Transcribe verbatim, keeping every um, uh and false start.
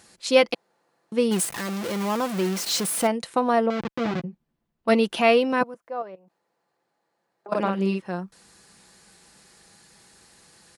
She had these, and in one of these she sent for my lord. When he came, I was going. I would not leave her.